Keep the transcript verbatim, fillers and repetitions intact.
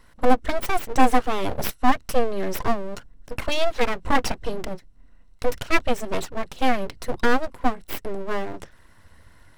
When the Princess Desiree was fourteen years old, the Queen had her portrait painted, and copies of it were carried to all the courts in the world.